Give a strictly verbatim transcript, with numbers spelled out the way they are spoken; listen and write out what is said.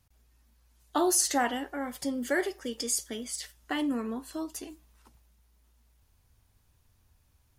All strata are often vertically displaced by normal faulting.